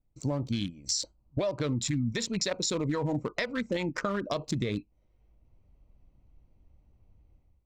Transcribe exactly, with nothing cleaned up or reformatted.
Flunkies, welcome to this week's episode of your home for everything current, up to date,